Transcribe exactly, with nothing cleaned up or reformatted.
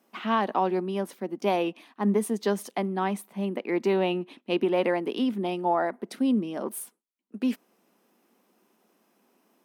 had all your meals for the day, and this is just a nice thing that you're doing maybe later in the evening or between meals. Before